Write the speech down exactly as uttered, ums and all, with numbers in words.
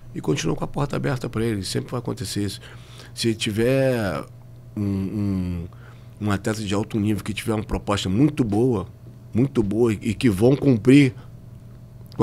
E continuo com a porta aberta para ele, sempre vai acontecer isso. Se tiver um, um, um atleta de alto nível que tiver uma proposta muito boa, muito boa e que vão cumprir